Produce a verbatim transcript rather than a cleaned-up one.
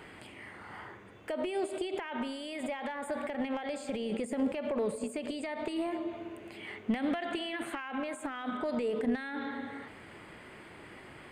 कभी उसकी ताबीज़ ज़्यादा हसद करने वाले शरीर किस्म के पड़ोसी से की जाती है। नंबर तीन, ख्वाब में सांप को देखना